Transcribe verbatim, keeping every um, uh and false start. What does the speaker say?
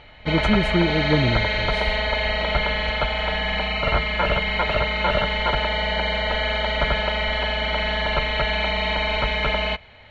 There were two or three old women in the place.